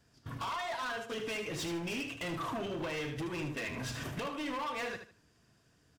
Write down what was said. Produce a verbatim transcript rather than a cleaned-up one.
I honestly think it's a unique and cool way of doing things. Don't get me wrong, as